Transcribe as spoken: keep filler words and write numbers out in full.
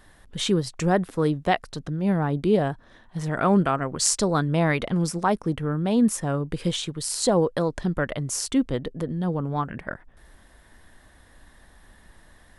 But she was dreadfully vexed at the mere idea, as her own daughter was still unmarried and was likely to remain so because she was so ill-tempered and stupid that no one wanted her.